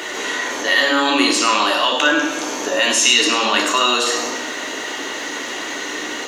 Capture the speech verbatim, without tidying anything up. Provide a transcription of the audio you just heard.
The N O M E is normally open, the N C is normally closed.